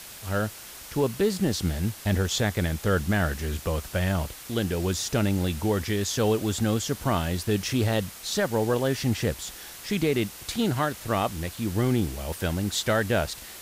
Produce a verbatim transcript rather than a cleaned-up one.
her to a businessman, and her second and third marriages both failed. Linda was stunningly gorgeous, so it was no surprise that she had several relationships. She dated teen heartthrob Mickey Rooney while filming Stardust,